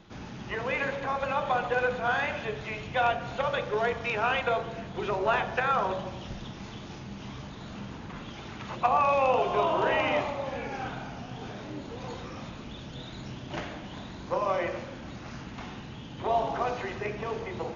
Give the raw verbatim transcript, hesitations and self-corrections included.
Your leader's coming up on Dennis Himes, and he's got Summit right behind him, who's a lap down. Oh, DeVries. Lloyd. twelve countries, they kill people.